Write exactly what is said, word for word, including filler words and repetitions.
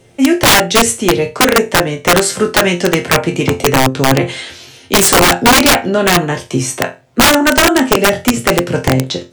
aiuta a gestire correttamente lo sfruttamento dei propri diritti d'autore. Insomma, Miriam non è un'artista, ma è una donna che le artiste le protegge.